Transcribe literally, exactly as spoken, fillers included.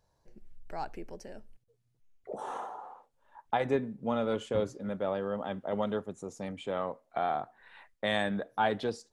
brought people to? I did one of those shows in the Belly Room. I, I wonder if it's the same show. Uh, and I just,